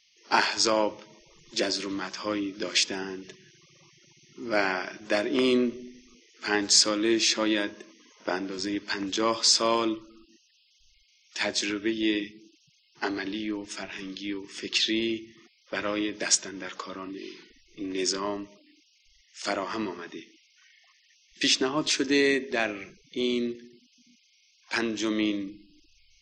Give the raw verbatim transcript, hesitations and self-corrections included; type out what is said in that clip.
احزاب جذر و مدهایی داشتند و در این پنج ساله شاید به اندازه پنجاه سال تجربه عملی و فرهنگی و فکری برای دستاندرکاران این نظام فراهم آمده. پیشنهاد شده در این پنجمین